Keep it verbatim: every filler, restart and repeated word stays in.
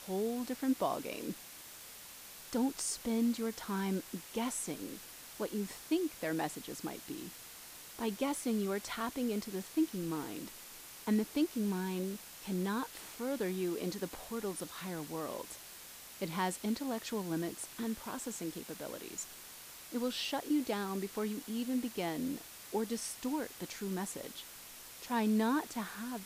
whole different ballgame. Don't spend your time guessing what you think their messages might be. By guessing, you are tapping into the thinking mind, and the thinking mind cannot further you into the portals of higher worlds. It has intellectual limits and processing capabilities. It will shut you down before you even begin or distort the true message. Try not to have